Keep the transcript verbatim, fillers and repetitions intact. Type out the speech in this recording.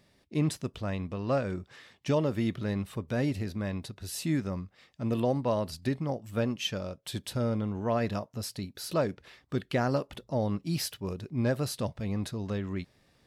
into the plain below. John of Ibelin forbade his men to pursue them, and the Lombards did not venture to turn and ride up the steep slope, but galloped on eastward, never stopping until they reached